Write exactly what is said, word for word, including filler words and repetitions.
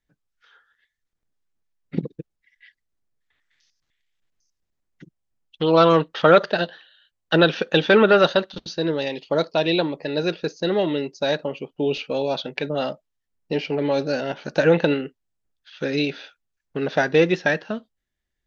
هو انا اتفرجت انا الف... الفيلم ده دخلته السينما، يعني اتفرجت عليه لما كان نازل في السينما، ومن ساعتها ما شفتوش، فهو عشان كده مش مجمع ده تقريبا كان في ايه في... كنا في اعدادي ساعتها.